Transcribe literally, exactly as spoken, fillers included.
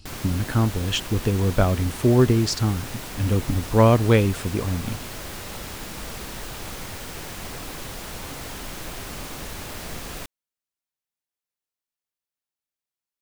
Moon accomplished what they were about in four days' time and opened a broad way for the army.